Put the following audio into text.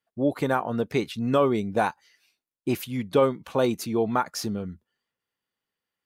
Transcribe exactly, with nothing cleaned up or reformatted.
walking out on the pitch knowing that if you don't play to your maximum,